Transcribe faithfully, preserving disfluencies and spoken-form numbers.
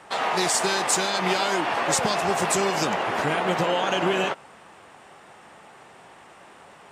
This third term, Yeo responsible for two of them. Crabman delighted with it.